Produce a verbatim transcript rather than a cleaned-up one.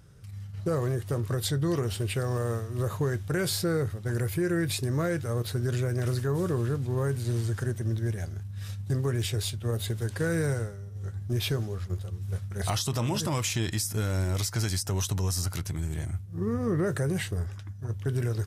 Да, у них там процедура. Сначала заходит пресса, фотографирует, снимает, а вот содержание разговора уже бывает за закрытыми дверями. Тем более сейчас ситуация такая, не все можно там для прессы. А что-то можно вообще из, э, рассказать из того, что было за закрытыми дверями? Ну, да, конечно, в определенных